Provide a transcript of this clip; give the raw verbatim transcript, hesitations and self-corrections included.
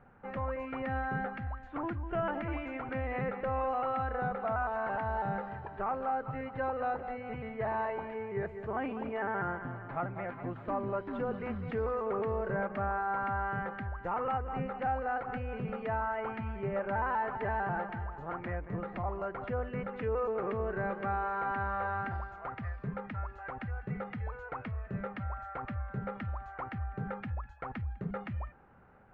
सुतही में डरबा जल्दी जल्दी आई सोइया घर में घुसल चोली चोरबा जल्दी जल्दी आई राजा घर में घुसल चोली चोरबा